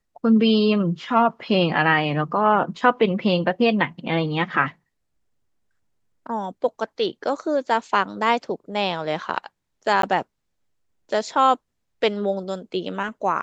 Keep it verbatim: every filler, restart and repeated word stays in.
คุณบีมชอบเพลงอะไรแล้วก็ชอบเป็นเพลงประเภทไหนอะไรเงี้ยค่ะอ๋อปกติก็คือจะฟังได้ทุกแนวเลยค่ะจะแบบจะชอบเป็นวงดนตรีมากกว่า